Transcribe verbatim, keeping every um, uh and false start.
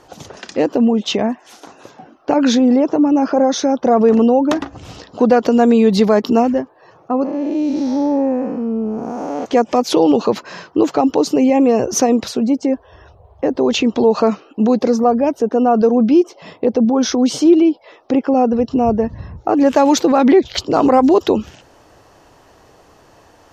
Это мульча. Также и летом она хороша, травы много, куда-то нам ее девать надо. А вот от подсолнухов, ну, в компостной яме, сами посудите, это очень плохо. Будет разлагаться, это надо рубить, это больше усилий прикладывать надо. А для того, чтобы облегчить нам работу,